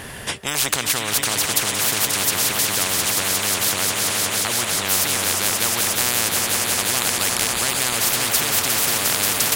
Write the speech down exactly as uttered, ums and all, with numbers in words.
Usually controllers cost between fifty to sixty dollars brand new, so I, I wouldn't see that. That, that wouldn't be a lot. Like right now, it's twenty-two fifty for a